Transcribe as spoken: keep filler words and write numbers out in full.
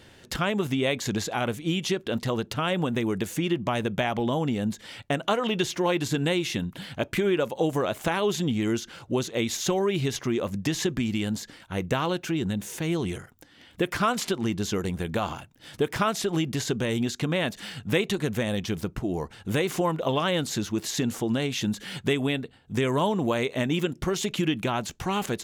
time of the Exodus out of Egypt until the time when they were defeated by the Babylonians and utterly destroyed as a nation, a period of over a thousand years, was a sorry history of disobedience, idolatry, and then failure. They're constantly deserting their God. They're constantly disobeying His commands. They took advantage of the poor. They formed alliances with sinful nations. They went their own way and even persecuted God's prophets